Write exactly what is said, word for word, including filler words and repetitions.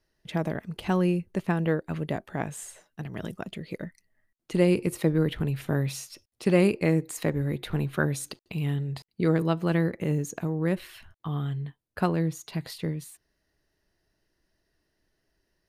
each other. I'm Kelly, the founder of Odette Press, and I'm really glad you're here. Today, it's February twenty-first. Today, it's February twenty-first, and your love letter is a riff on colors, textures.